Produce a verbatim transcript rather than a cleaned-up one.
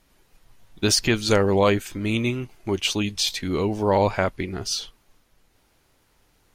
This gives our life meaning, which leads to overall happiness.